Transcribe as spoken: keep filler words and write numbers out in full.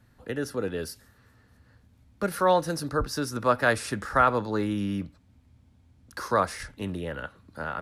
It is what it is. But for all intents and purposes, the Buckeyes should probably crush Indiana. Uh,